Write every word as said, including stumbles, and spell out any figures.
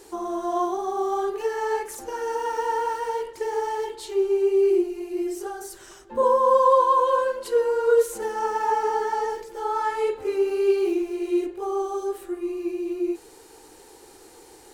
Long expected Jesus, born to set thy people free.